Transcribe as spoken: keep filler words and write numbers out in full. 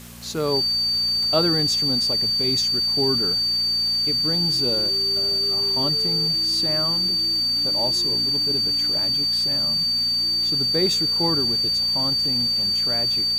So other instruments like a bass recorder, it brings a, a, a haunting sound, but also a little bit of a tragic sound. So the bass recorder with its haunting and tragic